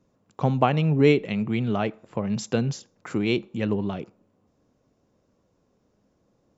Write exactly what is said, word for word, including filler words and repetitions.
Combining red and green light, for instance, create yellow light.